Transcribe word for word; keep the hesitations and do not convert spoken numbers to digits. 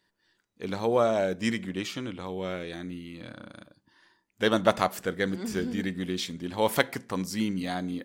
اللي هو دي ريجوليشن، اللي هو يعني دايما بتعب في ترجمة دي ريجوليشن دي، اللي هو فك التنظيم يعني،